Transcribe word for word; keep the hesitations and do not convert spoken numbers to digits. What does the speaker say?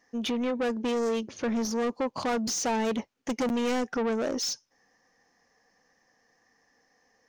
Junior Rugby League for his local club side, the Gymea Gorillas.